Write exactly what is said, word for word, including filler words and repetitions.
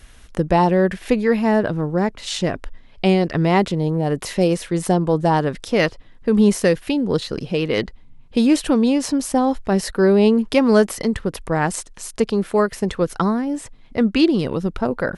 the battered figurehead of a wrecked ship, and imagining that its face resembled that of Kit, whom he so fiendishly hated. He used to amuse himself by screwing gimlets into its breast, sticking forks into its eyes, and beating it with a poker.